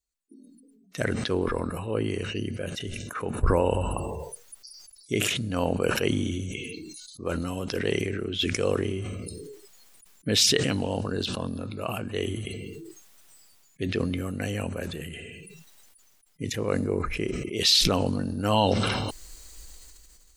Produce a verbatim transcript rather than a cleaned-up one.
در دوران‌های غیبت کبرا یک نابغه‌ای و نادره روزگاری مثل امام رضوان الله علیه به دنیا نیامده. میتوان گفت که اسلام ناب